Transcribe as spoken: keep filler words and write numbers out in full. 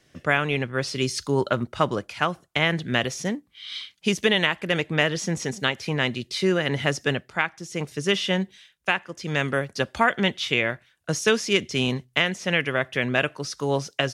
Brown University School of Public Health and Medicine. He's been in academic medicine since nineteen ninety-two and has been a practicing physician, faculty member, department chair, associate dean, and center director in medical schools, as